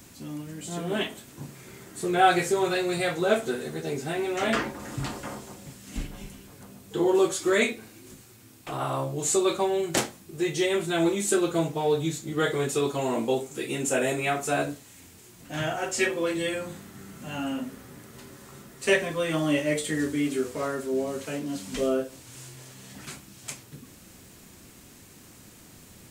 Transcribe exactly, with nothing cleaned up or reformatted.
cylinders to it. Alright. So now I guess the only thing we have left, uh, everything's hanging right. Door looks great. Uh, we'll silicone the jambs. Now when you silicone, Paul, you, you recommend silicone on both the inside and the outside? Uh, I typically do. Uh, technically only exterior beads are required for water tightness, but